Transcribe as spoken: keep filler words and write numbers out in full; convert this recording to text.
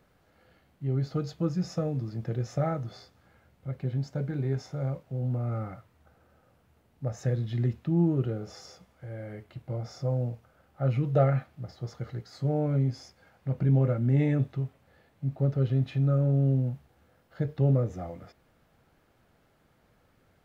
E eu estou à disposição dos interessados para que a gente estabeleça uma, uma série de leituras é, que possam ajudar nas suas reflexões, no aprimoramento, enquanto a gente não retoma as aulas.